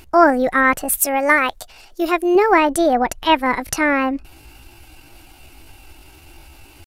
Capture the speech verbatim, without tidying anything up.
All you artists are alike. You have no idea whatever of time.